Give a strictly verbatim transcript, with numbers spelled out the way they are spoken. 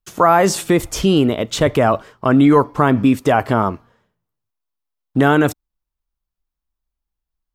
fries fifteen at checkout on new york prime beef dot com. None of